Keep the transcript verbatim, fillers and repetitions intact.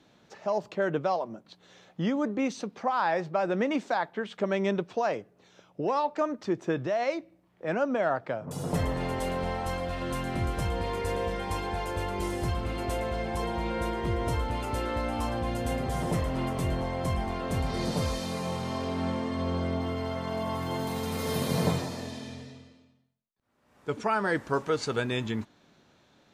healthcare developments. You would be surprised by the many factors coming into play. Welcome to Today in America. The primary purpose of an engine